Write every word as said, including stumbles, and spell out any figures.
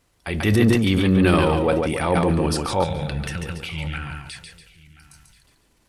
I didn't even know what the album was called until it came out.